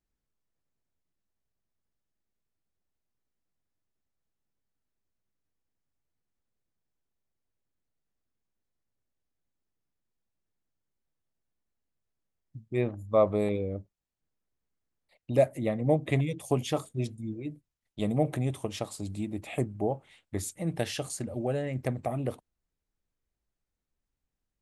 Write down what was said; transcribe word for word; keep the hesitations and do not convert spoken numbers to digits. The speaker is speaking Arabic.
بالضبط. لا يعني ممكن يدخل شخص جديد، يعني ممكن يدخل شخص جديد تحبه، بس انت الشخص الاولاني انت متعلق